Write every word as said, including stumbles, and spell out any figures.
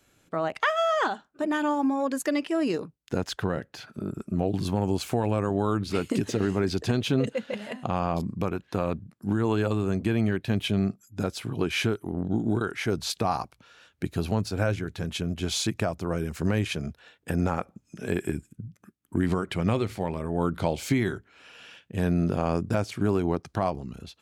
We're like, ah, but not all mold is going to kill you. That's correct. Uh, mold is one of those four-letter words that gets everybody's attention. Uh, but it uh, really, other than getting your attention, that's really should, where it should stop. Because once it has your attention, just seek out the right information and not it, revert to another four-letter word called fear. And uh, that's really what the problem is.